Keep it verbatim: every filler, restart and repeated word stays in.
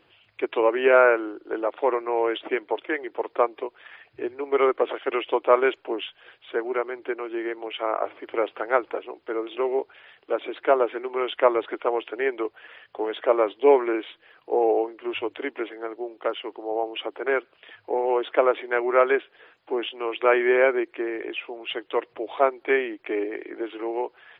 que todavía el, el aforo no es cien por ciento y por tanto el número de pasajeros totales pues seguramente no lleguemos a, a cifras tan altas, ¿no? Pero desde luego las escalas, el número de escalas que estamos teniendo, con escalas dobles o incluso triples en algún caso como vamos a tener, o escalas inaugurales, pues nos da idea de que es un sector pujante y que desde luego